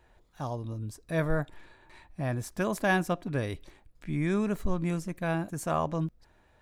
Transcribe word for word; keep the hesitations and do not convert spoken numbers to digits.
albums ever, and it still stands up today. Beautiful music on this album.